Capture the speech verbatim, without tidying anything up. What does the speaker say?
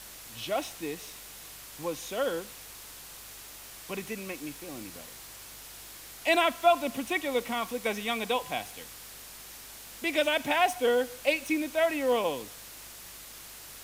justice was served, but it didn't make me feel any better. And I felt a particular conflict as a young adult pastor, because I pastor eighteen to thirty year olds.